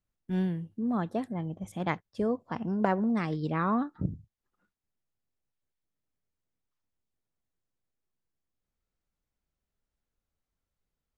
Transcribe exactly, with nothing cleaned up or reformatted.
Ừ, đúng rồi, chắc là người ta sẽ đặt trước khoảng ba bốn ngày gì đó.